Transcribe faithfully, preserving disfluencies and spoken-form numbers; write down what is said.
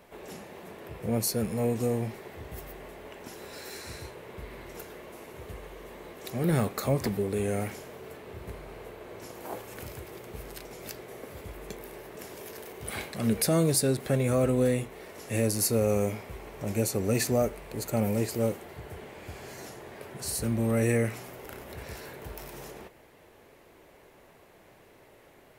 One cent logo. I wonder how comfortable they are. On the tongue it says Penny Hardaway. It has this, uh, I guess a lace lock, this kind of lace lock. This symbol right here.